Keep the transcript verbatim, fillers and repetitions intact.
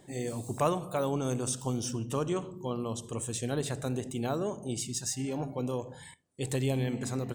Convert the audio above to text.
eh, ocupados cada uno de los consultorios con los profesionales? ¿Ya están destinados? Y si es así, digamos, ¿cuándo estarían empezando a